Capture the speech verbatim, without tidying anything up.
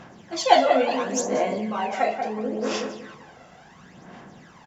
Actually, I don't really understand why I tried to